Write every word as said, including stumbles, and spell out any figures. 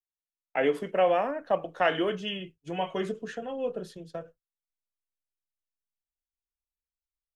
Aí eu fui pra lá, acabou, calhou de, de uma coisa puxando a outra, assim, sabe?